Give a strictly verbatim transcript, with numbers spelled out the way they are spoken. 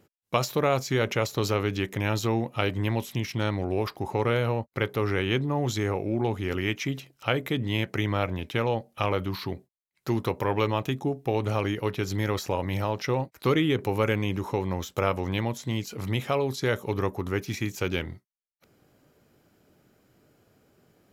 Pastorácia často zavedie kňazov aj k nemocničnému lôžku chorého, pretože jednou z jeho úloh je liečiť, aj keď nie primárne telo, ale dušu. Túto problematiku poodhalí otec Miroslav Mihalčo, ktorý je poverený duchovnou správou nemocníc v Michalovciach od roku dvetisícsedem.